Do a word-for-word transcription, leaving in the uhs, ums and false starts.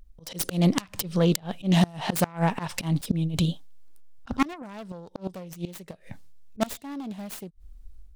has been an active leader in her Hazara Afghan community. Upon arrival all those years ago, Meshkan and her siblings